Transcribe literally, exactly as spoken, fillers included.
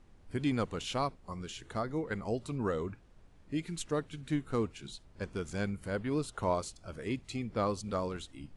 Fitting up a shop on the Chicago and Alton Road, he constructed two coaches at the then fabulous cost of eighteen thousand dollars each.